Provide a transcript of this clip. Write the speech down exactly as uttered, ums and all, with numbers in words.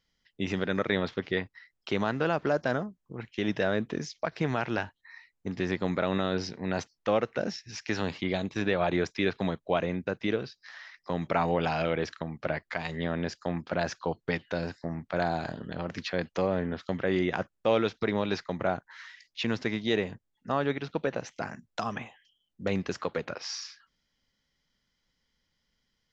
Y siempre nos reímos porque quemando la plata, ¿no? Porque literalmente es para quemarla. Entonces se compra unos, unas tortas, es que son gigantes de varios tiros, como de cuarenta tiros. Compra voladores, compra cañones, compra escopetas, compra, mejor dicho, de todo. Y nos compra y a todos los primos les compra, Chino, ¿usted qué quiere? No, yo quiero escopetas. Tan, tome, veinte escopetas.